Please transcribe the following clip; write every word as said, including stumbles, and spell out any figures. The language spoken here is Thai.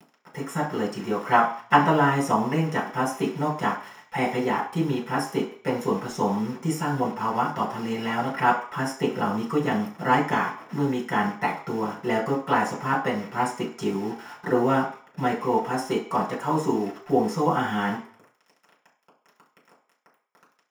เท็กซัสเลยทีเดียวครับอันตรายสองเด้งจากพลาสติกนอกจากแพร่ขยะที่มีพลาสติกเป็นส่วนผสมที่สร้างมลภาวะต่อทะเลแล้วนะครับพลาสติกเหล่านี้ก็ยังร้ายกาจเมื่อมีการแตกตัวแล้วก็กลายสภาพเป็นพลาสติกจิ๋วหรือว่าไมโครพลาสติกก่อนจะเข้าสู่ห่วงโซ่อาหาร